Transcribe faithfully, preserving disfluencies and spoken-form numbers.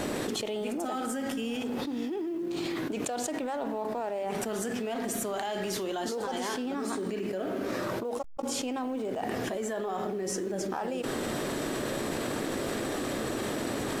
دكتور زكي دكتور زكي مال أبو قارئ دكتور زكي مال استوى أجلس وإلى شيء سوق لي كرا لغة شينا موجودة فإذا أنا آخر ناس الناس علي